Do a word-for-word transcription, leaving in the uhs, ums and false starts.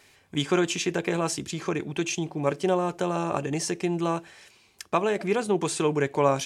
Východočeši také hlásí příchody útočníků Martina Látala a Denise Kindla. Pavle, jak výraznou posilou bude Kolář